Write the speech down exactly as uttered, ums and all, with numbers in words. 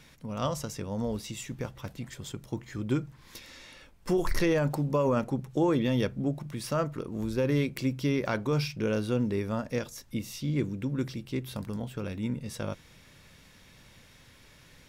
Voilà, ça c'est vraiment aussi super pratique sur ce Pro Q deux. Pour créer un coupe bas ou un coupe haut, eh bien, il y a beaucoup plus simple. Vous allez cliquer à gauche de la zone des vingt hertz ici et vous double-cliquez tout simplement sur la ligne et ça va.